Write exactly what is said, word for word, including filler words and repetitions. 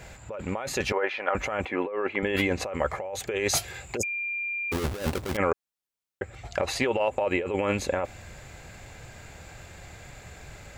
But in my situation, I'm trying to lower humidity inside my crawl space. This is the vent that we're going to. I've sealed off all the other ones. And I've